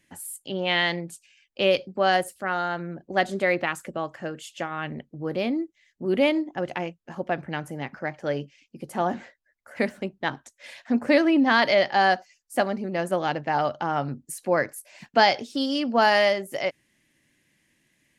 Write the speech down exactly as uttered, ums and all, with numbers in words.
And it was from legendary basketball coach John Wooden. Wooden, I, would, I hope I'm pronouncing that correctly. You could tell I'm clearly not. I'm clearly not a, a someone who knows a lot about um, sports, but he was